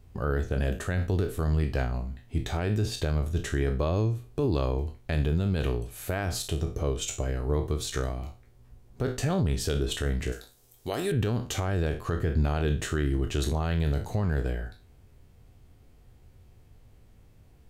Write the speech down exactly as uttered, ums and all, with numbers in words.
earth and had trampled it firmly down. He tied the stem of the tree above, below, and in the middle, fast to the post by a rope of straw. "But tell me," said the stranger, "why you don't tie that crooked knotted tree which is lying in the corner there?"